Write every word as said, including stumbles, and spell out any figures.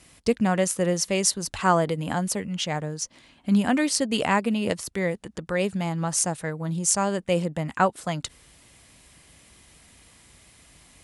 Dick noticed that his face was pallid in the uncertain shadows, and he understood the agony of spirit that the brave man must suffer when he saw that they had been outflanked